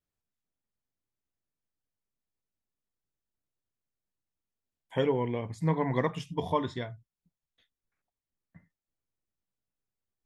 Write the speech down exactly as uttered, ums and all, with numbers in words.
حلو والله، بس انت ما جربتش تطبخ خالص يعني.